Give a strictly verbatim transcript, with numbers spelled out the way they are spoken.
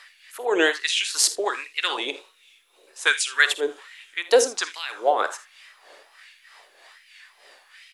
Foreigners is just a sport in Italy, said Sir Richmond. It doesn't imply want.